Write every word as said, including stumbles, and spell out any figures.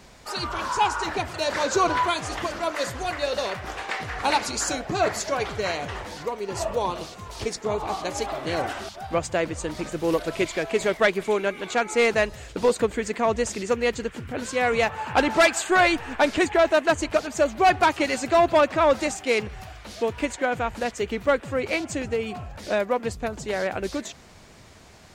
Fantastic effort there by Jordan Francis, putting Romulus one nil up. An absolutely superb strike there. Romulus one, Kidsgrove Athletic nil. Ross Davidson picks the ball up for Kidsgrove. Kidsgrove breaking forward, and a chance here then. The ball's come through to Carl Diskin. He's on the edge of the penalty area, and he breaks free, and Kidsgrove Athletic got themselves right back in. It's a goal by Carl Diskin for Kidsgrove Athletic. He broke free into the uh, Romulus penalty area, and a good